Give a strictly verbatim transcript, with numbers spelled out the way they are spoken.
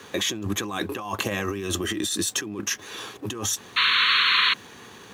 sections which are like dark areas, which is, is too much dust.